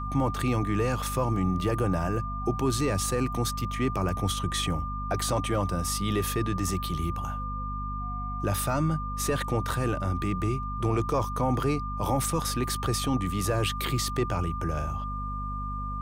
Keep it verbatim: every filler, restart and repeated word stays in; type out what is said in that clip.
campements triangulaires forment une diagonale opposée à celle constituée par la construction, accentuant ainsi l'effet de déséquilibre. La femme serre contre elle un bébé dont le corps cambré renforce l'expression du visage crispé par les pleurs.